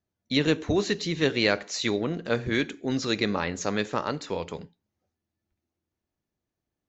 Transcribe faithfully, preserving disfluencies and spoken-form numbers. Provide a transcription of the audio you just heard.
Ihre positive Reaktion erhöht unsere gemeinsame Verantwortung.